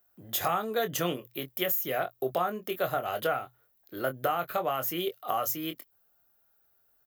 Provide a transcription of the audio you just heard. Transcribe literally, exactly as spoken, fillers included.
झाङ्गझुङ्ग् इत्यस्य उपान्तिकः राजा लद्दाखवासी आसीत्।